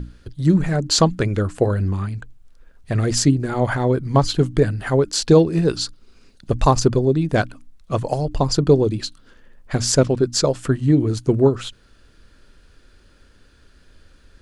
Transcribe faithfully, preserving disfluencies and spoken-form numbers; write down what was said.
You had something, therefore, in mind, and I see now how it must have been, how it still is, the possibility that, of all possibilities, has settled itself for you as the worst.